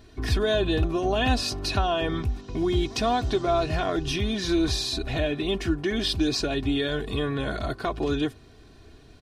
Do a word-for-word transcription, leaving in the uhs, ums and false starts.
Thread, and the last time we talked about how Jesus had introduced this idea in a, a couple of different